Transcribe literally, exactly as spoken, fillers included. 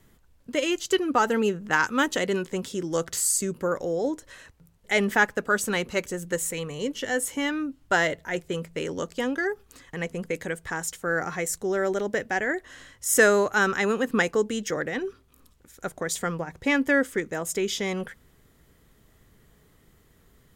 The age didn't bother me that much. I didn't think he looked super old. In fact, the person I picked is the same age as him, but I think they look younger, and I think they could have passed for a high schooler a little bit better. So um, I went with Michael B. Jordan, of course, from Black Panther, Fruitvale Station.